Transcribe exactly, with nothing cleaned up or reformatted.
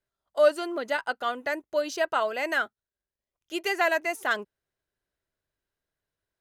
अजून म्हज्या अकावंटांत पयशे पावले ना. कितें जालां तें सांग.